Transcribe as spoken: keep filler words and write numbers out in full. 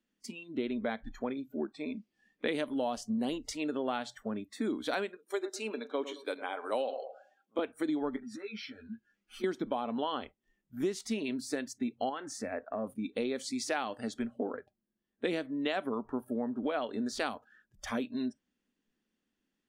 dating back to twenty fourteen. They have lost nineteen of the last twenty-two. So, I mean, for the team and the coaches, it doesn't matter at all. But for the organization, here's the bottom line. This team, since the onset of the A F C South, has been horrid. They have never performed well in the South. The Titans,